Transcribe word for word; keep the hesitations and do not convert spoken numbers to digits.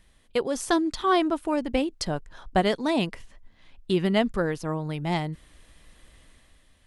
It was some time before the bait took, but at length even emperors are only men.